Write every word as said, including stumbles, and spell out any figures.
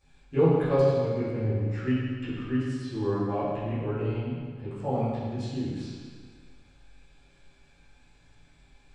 The old custom of giving a retreat to priests who were about to be ordained had fallen into disuse.